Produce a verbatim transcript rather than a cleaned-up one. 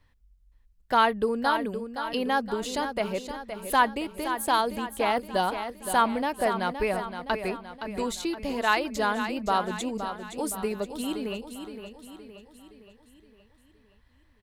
Cardano ਨੂੰ ਇਨ੍ਹਾਂ ਦੋਸ਼ਾਂ ਤਹਿਤ ਸਾਢੇ ਤਿੰਨ ਸਾਲ ਦੀ ਕੈਦ ਦਾ ਸਾਹਮਣਾ ਕਰਨਾ ਪਿਆ ਅਤੇ ਦੋਸ਼ੀ ਠਹਿਰਾਏ ਜਾਣ ਦੇ ਬਾਵਜੂਦ ਉਸ ਦੇ ਵਕੀਲ ਨੇ